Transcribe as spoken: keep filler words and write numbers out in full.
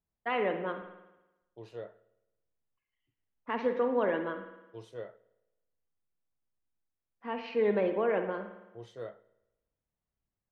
带人吗？不是，他是中国人吗？不是，他是美国人吗？不是，